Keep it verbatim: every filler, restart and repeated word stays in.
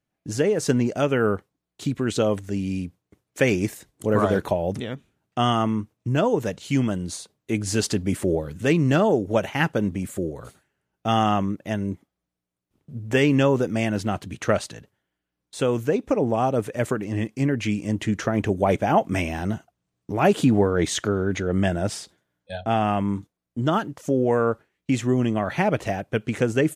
Zaius and the other keepers of the faith, whatever right. they're called, yeah. um, know that humans existed before. They know what happened before. Um, and they know that man is not to be trusted. So they put a lot of effort and energy into trying to wipe out man like he were a scourge or a menace. Yeah. Um, not for he's ruining our habitat, but because they